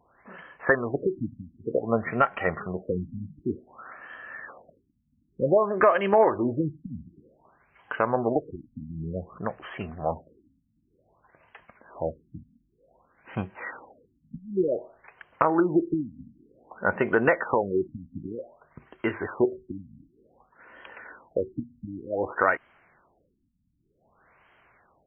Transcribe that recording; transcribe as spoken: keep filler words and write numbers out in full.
Same as the cookie piece, I forgot to mention that came from the same thing too. I haven't got any more of these in because I'm on the lookout anymore. I've not seen one. Oh. Yeah, I'll leave it be. I think the next song we'll do is the Footsie or Footsie or Strike.